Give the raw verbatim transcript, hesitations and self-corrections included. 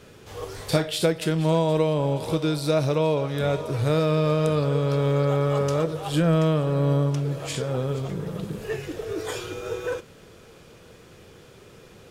تک تک ما را خود زهرایت هر جمع کرد.